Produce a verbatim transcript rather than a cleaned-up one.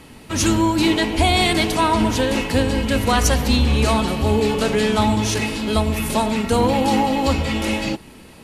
Joue une peine étrange que de voir sa fille en robe blanche, l'enfant d'eau.